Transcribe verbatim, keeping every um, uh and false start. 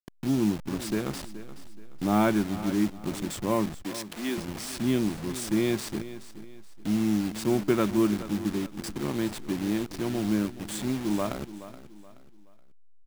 no processo, na área do direito processual, de pesquisa, ensino, docência, e são operadores do direito extremamente experientes. É um momento singular